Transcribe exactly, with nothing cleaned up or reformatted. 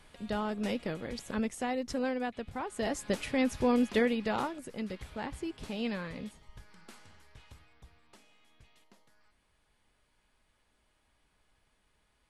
dog makeovers. I'm excited to learn about the process that transforms dirty dogs into classy canines.